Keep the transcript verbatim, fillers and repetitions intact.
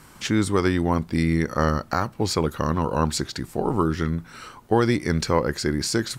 Choose whether you want the uh, Apple Silicon or ARM sixty-four version or the Intel x eighty-six